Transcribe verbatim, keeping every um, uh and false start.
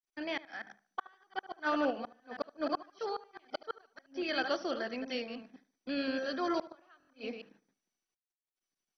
เนี่ยป้าก็เป็นคนเอาหนูมาหนูก็หนูก็ช่วยเนี่ยก็ช่วยแบบเต็มที่แล้วก็สุดแล้วจริงๆอืมแล้วดูลุงเขาทำดิ